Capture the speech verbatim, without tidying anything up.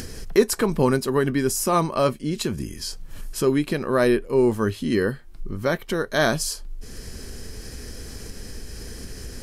its components are going to be the sum of each of these. So we can write it over here, vector s